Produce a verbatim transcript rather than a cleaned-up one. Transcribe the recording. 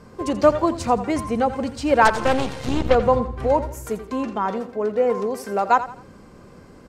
युद्ध को छब्बीस दिन पूरी राजधानी कीव एवं पोर्ट सिटी मारिउपोल रे रूस लगातार